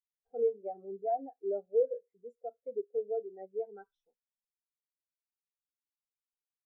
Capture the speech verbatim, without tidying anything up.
Première Guerre mondiale, leur rôle fut d'escorter les convois de navires marchands.